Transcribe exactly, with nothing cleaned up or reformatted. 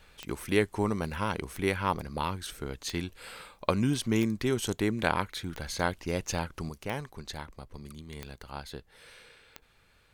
Jo flere kunder man har, jo flere har man at markedsføre til. Og nyhedsmailen, det er jo så dem, der aktivt har sagt, ja tak, du må gerne kontakte mig på min e-mailadresse.